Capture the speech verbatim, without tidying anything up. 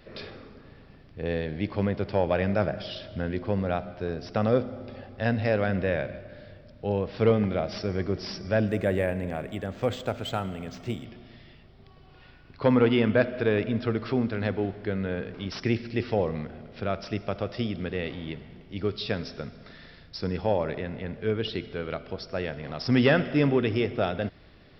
Vi kommer inte att ta varenda vers, men vi kommer att stanna upp en här och en där och förundras över Guds väldiga gärningar i den första församlingens tid. Vi kommer att ge en bättre introduktion till den här boken i skriftlig form för att slippa ta tid med det i, i gudstjänsten. Så ni har en, en översikt över apostlagärningarna, som egentligen borde heta den